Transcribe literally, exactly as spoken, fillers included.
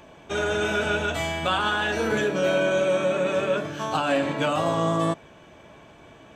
By the river, I am gone.